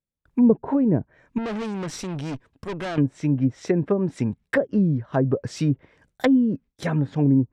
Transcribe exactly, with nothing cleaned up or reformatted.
ꯃꯈꯣꯏꯅ ꯃꯍꯩ-ꯃꯁꯤꯡꯒꯤ ꯄ꯭ꯔꯣꯒ꯭ꯔꯥꯝꯁꯤꯡꯒꯤ ꯁꯦꯟꯐꯝꯁꯤꯡ ꯀꯛꯏ ꯍꯥꯏꯕ ꯑꯁꯤ ꯑꯩ ꯌꯥꯝꯅ ꯁꯥꯎꯅꯤꯡꯉꯤ꯫